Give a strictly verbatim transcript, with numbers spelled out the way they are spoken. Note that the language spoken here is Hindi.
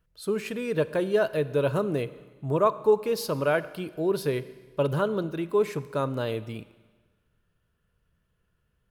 सुश्री रकइया ऐद्दरहम ने मोरक्को के सम्राट की ओर से प्रधानमंत्री को शुभकामनाएँ दीं।